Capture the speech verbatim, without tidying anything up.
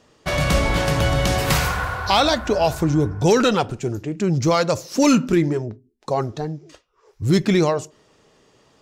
I like to offer you a golden opportunity to enjoy the full premium content, weekly horoscope,